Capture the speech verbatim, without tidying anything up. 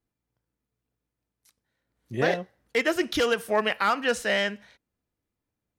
Yeah. But it doesn't kill it for me. I'm just saying